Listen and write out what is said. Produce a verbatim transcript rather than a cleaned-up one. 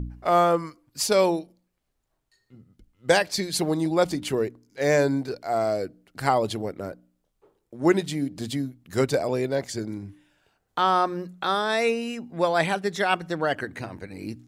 Um. So back to so when you left Detroit and uh, college and whatnot, when did you did you go to L A N X and? Um. I well, I had the job at the record company.